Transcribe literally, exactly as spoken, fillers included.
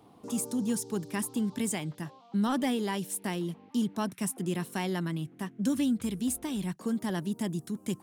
T-Studios Podcasting presenta Moda e Lifestyle, il podcast di Raffaella Manetta, dove intervista e racconta la vita di tutte